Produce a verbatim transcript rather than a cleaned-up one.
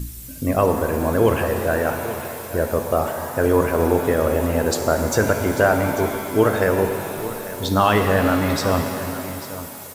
niin alun perin mä olin urheilija ja, ja tota, kävin urheilulukioon ja niin edespäin. Et sen takia tämä niinku urheilu aiheena, niin se on